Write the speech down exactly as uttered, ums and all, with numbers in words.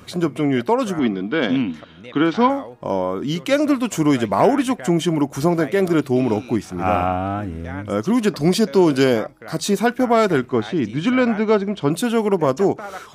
백신 접종률이 떨어지고 있는데 음. 그래서 어, 이 갱들도 주로 이제 마오리족 중심으로 구성된 갱들의 도움을 얻고 있습니다. 아, 예. 어, 그리고 이제 동시에 또 이제 같이 살펴봐야 될 것이 뉴질랜드가 지금 전체적으로 봐도